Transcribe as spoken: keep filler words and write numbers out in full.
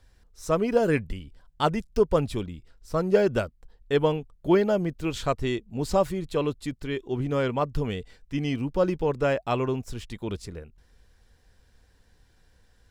সামিরা রেড্ডি, আদিত্য পাঞ্চোলি, সঞ্জয় দত্ত এবং কোয়েনা মিত্রের সাথে মুসাফির চলচ্চিত্রে অভিনয়ের মাধ্যমে তিনি রূপালী পর্দায় আলোড়ন সৃষ্টি করেছিলেন।